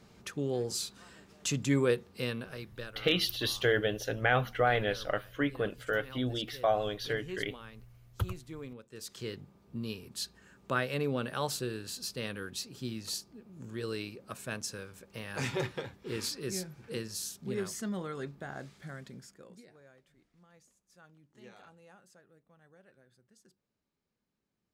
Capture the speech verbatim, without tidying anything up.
tools to do it in a better... Taste disturbance and mouth dryness are frequent for a few weeks following surgery. In his mind, he's doing what this kid needs. By anyone else's standards, he's really offensive and is is yeah. is you we know. have similarly bad parenting skills. Yeah. The way I treat my son, you'd think yeah. on the outside, like when I read it, I said, "This is